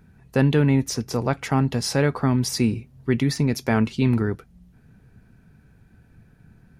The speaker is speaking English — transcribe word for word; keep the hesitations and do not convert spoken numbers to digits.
then donates its electron to cytochrome c, reducing its bound heme group.